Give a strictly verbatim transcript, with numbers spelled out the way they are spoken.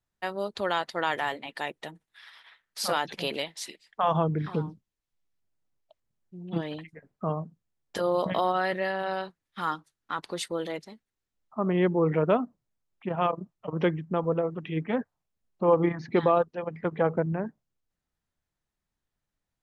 वो थोड़ा थोड़ा डालने का, एकदम स्वाद अच्छा। के लिए सिर्फ। हाँ हाँ बिल्कुल। हाँ, हम्म, वही। ठीक है हाँ। तो मैं और अ, हाँ, आप कुछ बोल रहे थे। हाँ मैं ये बोल रहा था कि हाँ, अभी तक जितना बोला वो तो ठीक है। तो अभी इसके हाँ, बाद मतलब क्या करना है?